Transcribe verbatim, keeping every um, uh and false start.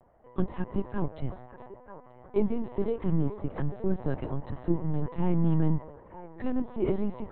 und Hepatitis in den Phyrekalnistik an Vorsorgeuntersuchungen teilnehmen, können Sie Ihr Risiko